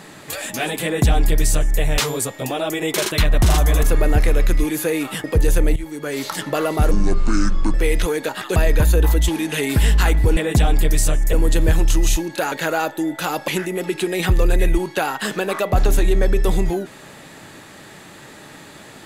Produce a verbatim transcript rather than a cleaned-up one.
मैंने खेले जान के भी सट्टे हैं रोज, अब तो मना भी नहीं करते, कहते पागल ऐसे बना के रख दूरी सही, ऊपर जैसे मैं यूवी भाई बाला मारूंगा पेट होएगा तो आएगा सिर्फ चूरी दही। हाइक बोले जान के भी सट्टे मुझे, मैं हूँ ट्रू शूटर, खराब तू खा, हिंदी में भी क्यों नहीं हम दोनों ने लूटा, मैंने कहा बातों से ये मैं भी तो हूँ भू